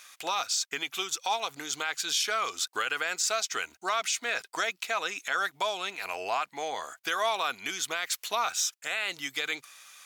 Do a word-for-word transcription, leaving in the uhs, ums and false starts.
Plus, it includes all of Newsmax's shows, Greta Van Susteren, Rob Schmidt, Greg Kelly, Eric Bowling, and a lot more. They're all on Newsmax Plus, and you get in-